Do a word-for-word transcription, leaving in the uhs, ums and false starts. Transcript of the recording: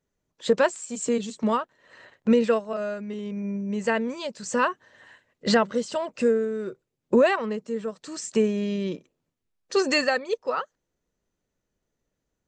Je sais pas si c'est juste moi, mais genre euh, mes, mes amis et tout ça, j'ai l'impression que ouais, on était genre tous des tous des amis quoi.